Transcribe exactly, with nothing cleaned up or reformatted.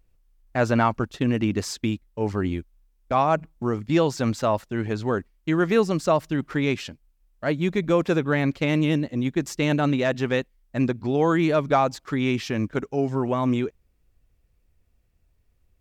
as an opportunity to speak over you. God reveals himself through his word. He reveals himself through creation, right? You could go to the Grand Canyon and you could stand on the edge of it, and the glory of God's creation could overwhelm you.